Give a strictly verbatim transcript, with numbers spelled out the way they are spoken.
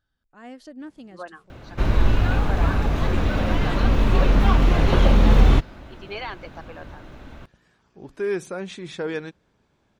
I have said nothing as bueno, to force. Itinerante esta pelota. Ustedes, Angie, ya habían hecho...